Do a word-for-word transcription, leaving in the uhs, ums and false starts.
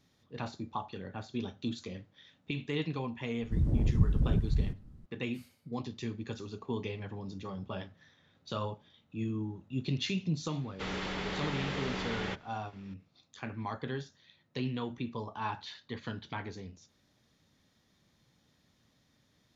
It has to be popular. It has to be like Goose Game. People, they didn't go and pay every YouTuber to play Goose Game. They wanted to because it was a cool game everyone's enjoying playing. So you you can cheat in some way. Some of the influencer um, kind of marketers, they know people at different magazines.